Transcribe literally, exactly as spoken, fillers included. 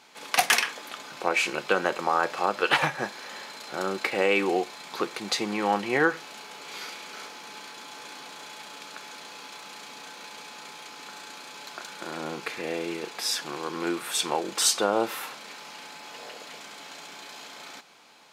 Probably shouldn't have done that to my iPod, but okay, we'll click continue on here. Okay, it's going to remove some old stuff.